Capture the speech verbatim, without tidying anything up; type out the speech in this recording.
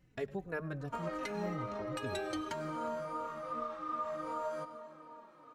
ไอ้พวกนั้นมันจะค่อนข้างท้องอืด